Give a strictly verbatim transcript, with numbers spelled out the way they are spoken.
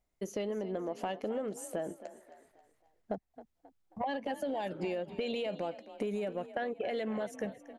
Bir şey söylemedin ama farkında mısın? Markası var diyor. Deliye bak. Deliye bak. Sanki Elon Musk'ın